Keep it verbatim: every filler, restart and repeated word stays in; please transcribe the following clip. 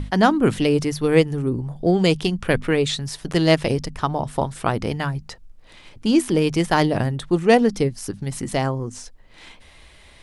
A number of ladies were in the room, all making preparations for the levee to come off on Friday night. These ladies, I learned, were relatives of Missus L's.